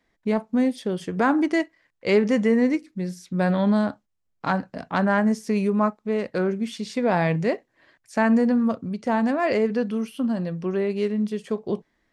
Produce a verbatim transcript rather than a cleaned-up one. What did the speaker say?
Yapmaya çalışıyor. Ben bir de evde denedik biz. Ben ona an- anneannesi yumak ve örgü şişi verdi. Sen dedim bir tane ver evde dursun hani buraya gelince çok